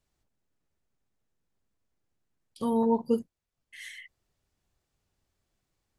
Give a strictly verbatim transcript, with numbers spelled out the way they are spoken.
어, 그,